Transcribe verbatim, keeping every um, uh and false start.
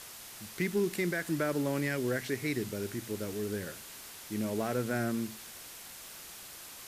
people who came back from Babylonia were actually hated by the people that were there. You know, a lot of them